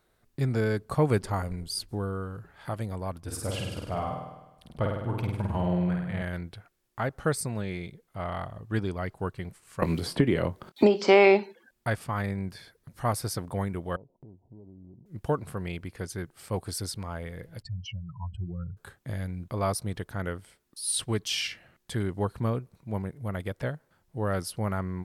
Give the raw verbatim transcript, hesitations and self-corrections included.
In the COVID times, we're having a lot of discussions about like working from home, and I personally uh, really like working from the studio. Me too. I find the process of going to work is really important for me because it focuses my attention onto work and allows me to kind of switch to work mode when we, when I get there. Whereas when I'm